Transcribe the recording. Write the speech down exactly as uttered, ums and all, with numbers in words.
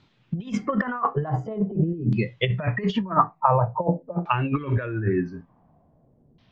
Disputano la Celtic League e partecipano alla Coppa Anglo-Gallese.